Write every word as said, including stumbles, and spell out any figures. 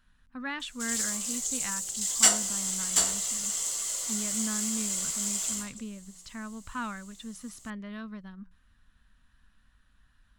A rash word or a hasty act was followed by annihilation, and yet none knew what the nature might be of this terrible power which was suspended over them.